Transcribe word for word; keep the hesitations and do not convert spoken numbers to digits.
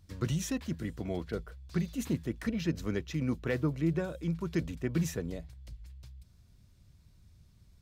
Brisati pripomoček. Pritisnite križec v načinu predogleda in potrdite brisanje.